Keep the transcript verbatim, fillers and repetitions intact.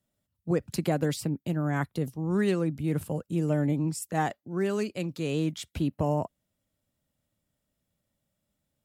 whip together some interactive, really beautiful e-learnings that really engage people.